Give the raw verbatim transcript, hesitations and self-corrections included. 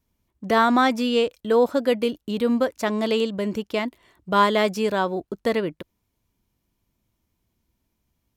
ദാമാജിയെ ലോഹഗഡിൽ ഇരുമ്പ് ചങ്ങലയിൽ ബന്ധിക്കാൻ ബാലാജി റാവു ഉത്തരവിട്ടു.